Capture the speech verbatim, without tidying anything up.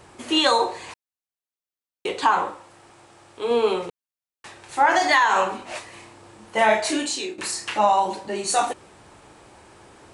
feel your tongue. Mm. Further down, there are two tubes called the esophagus.